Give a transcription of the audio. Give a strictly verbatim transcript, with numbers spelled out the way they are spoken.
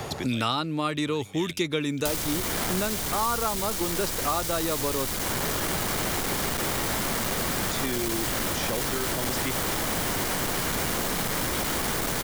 ನಾನ್ ಮಾಡಿರೋ ಹೂಡಿಕೆಗಳಿಂದಾಗಿ ನಂಗೆ ಆರಾಮಾಗಿ ಒಂದಷ್ಟು ಆದಾಯ ಬರೋದು.